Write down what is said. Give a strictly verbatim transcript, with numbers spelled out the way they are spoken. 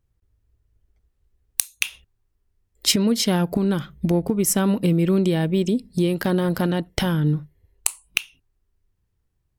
Kimu kyakuna bw'okubisaamu emirundi abiri yenkanankana ttaano.